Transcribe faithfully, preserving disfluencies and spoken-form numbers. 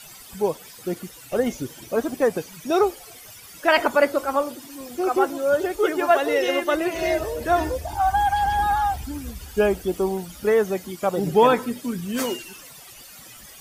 Boa, tô aqui. Olha isso, olha essa picareta. Não, não. Caraca, apareceu o cavalo do cavalo hoje aqui. Eu vou falir, eu vou falir. Não, não, não. Aqui, eu tô preso aqui, calma aí. O bom é que explodiu.